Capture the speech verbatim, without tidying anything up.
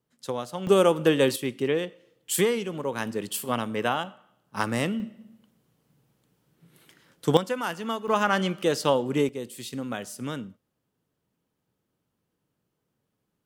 저와 성도 여러분들 될 수 있기를 주의 이름으로 간절히 축원합니다. 아멘. 두 번째 마지막으로 하나님께서 우리에게 주시는 말씀은